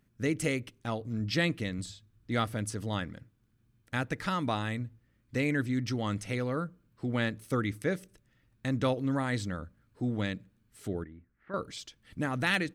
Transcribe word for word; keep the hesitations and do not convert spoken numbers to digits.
They take Elgton Jenkins, the offensive lineman. At the Combine, they interviewed Juwan Taylor, who went thirty-fifth, and Dalton Risner, who went forty-first. Now, that is